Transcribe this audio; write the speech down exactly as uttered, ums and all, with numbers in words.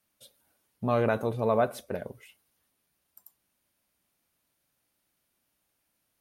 malgrat els elevats preus.